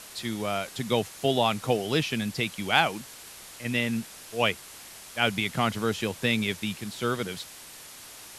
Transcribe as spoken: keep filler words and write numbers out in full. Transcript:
to uh, to go full-on coalition and take you out. And then, boy, that would be a controversial thing if the Conservatives